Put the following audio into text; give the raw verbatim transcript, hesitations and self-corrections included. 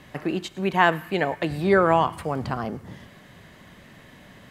Like we each, we'd have, you know, a year off one time.